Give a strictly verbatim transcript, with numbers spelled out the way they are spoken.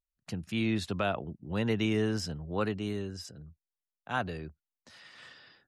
confused about when it is and what it is, and I do.